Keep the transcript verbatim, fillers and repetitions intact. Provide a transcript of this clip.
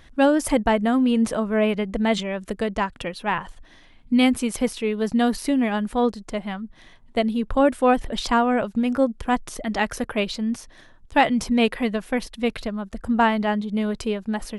Rose had by no means overrated the measure of the good doctor's wrath. Nancy's history was no sooner unfolded to him than he poured forth a shower of mingled threats and execrations, threatened to make her the first victim of the combined ingenuity of Messrs.